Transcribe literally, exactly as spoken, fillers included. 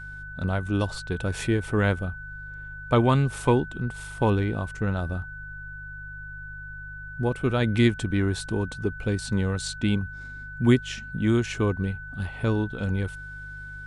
and I've lost it, I fear forever, by one fault and folly after another. What would I give to be restored to the place in your esteem, which, you assured me, I held only a